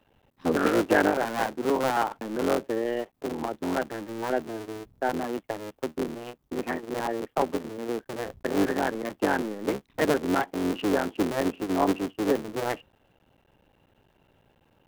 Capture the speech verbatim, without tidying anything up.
ဟုတ်တယ်တို့ကြားတော့တာကသူတို့ကလောလောဆယ်ဥပမာသူမှတန်တင်ရတဲ့တန်တွေတာနာရေးချာတွေထုတ်ပြီးနေဒီခံစရာတွေစောက်ပြီးနေလို့ဆိုတော့ပြည်စကားတွေကကြားနေတယ်လေအဲ့တော့ဒီမှာအင်းရှိရမရှိမရှိနော်မရှိရှိတဲ့လူတွေ